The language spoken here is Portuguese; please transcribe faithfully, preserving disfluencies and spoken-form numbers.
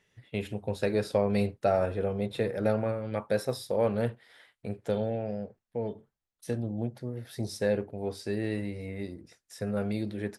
A gente não consegue só aumentar, geralmente ela é uma uma peça só, né. Então, pô, sendo muito sincero com você e sendo amigo do jeito